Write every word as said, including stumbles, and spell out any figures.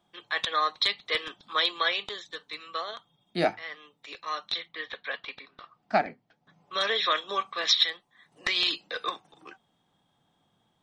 at an object, then my mind is the bimba. Yeah. And the object is the pratibimba. Correct. Maharaj, one more question. The uh,